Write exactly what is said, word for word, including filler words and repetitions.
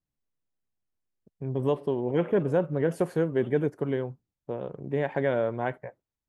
بالظبط. وغير كده بالذات مجال السوفت وير بيتجدد كل يوم، فدي حاجه معاك يعني.